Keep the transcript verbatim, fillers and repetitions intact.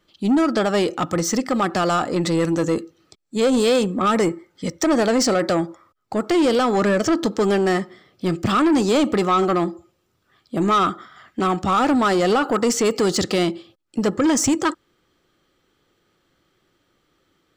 இன்னொரு தடவை அப்படி சிரிக்க மாட்டாளா என்று இருந்தது. ஏய் ஏய் மாடு, எத்தனை தடவை சொல்லட்டும், கொட்டையெல்லாம் ஒரு இடத்துல துப்புங்கன்னு. என் பிராணனை ஏன் இப்படி வாங்கணும்? எம்மா, நான் பாருமா எல்லா கொட்டையும் சேர்த்து வச்சிருக்கேன். இந்த பிள்ளை சீதா